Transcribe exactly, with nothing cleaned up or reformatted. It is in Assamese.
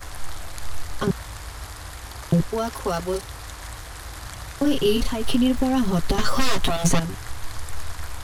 খোৱা খুৱাব মই এই ঠাইখিনিৰ পৰা হতাশ হৈ আঁতৰি যাম